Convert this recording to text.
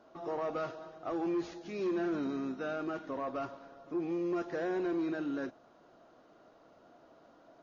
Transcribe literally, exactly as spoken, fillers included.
مقربة أو مسكينا ذا متربة ثم كان من الذين